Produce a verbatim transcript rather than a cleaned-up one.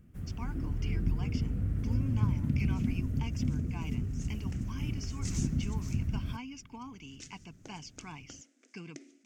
Sparkle to your collection, Blue Nile can offer you expert guidance and a wide assortment of jewelry of the highest quality at the best price. Go to